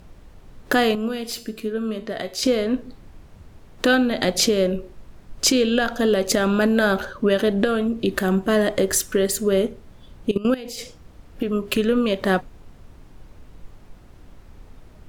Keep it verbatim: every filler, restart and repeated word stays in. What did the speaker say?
ka ingwec pi kilomita acel tone acel ci ilokke lacam manok wek idony i Kampala expressway ingwec pi kilomita